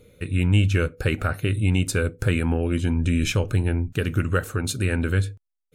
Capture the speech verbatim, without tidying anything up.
You need your pay packet, you need to pay your mortgage and do your shopping and get a good reference at the end of it.